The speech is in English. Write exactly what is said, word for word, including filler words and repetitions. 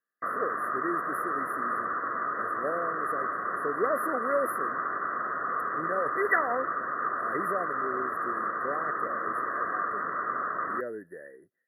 It is the silly season. As long as I can. So Russell Wilson, you know, he gone. Uh, he's on the move to the Broncos. That happened the other day.